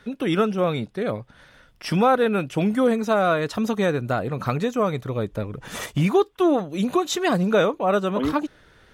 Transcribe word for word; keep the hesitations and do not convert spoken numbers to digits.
또 이런 조항이 있대요. 주말에는 종교 행사에 참석해야 된다. 이런 강제 조항이 들어가 있다. 이것도 인권 침해 아닌가요? 말하자면. 아니,